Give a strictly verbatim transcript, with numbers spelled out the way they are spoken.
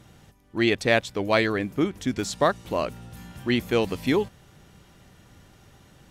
Reattach the wire and boot to the spark plug. Refill the fuel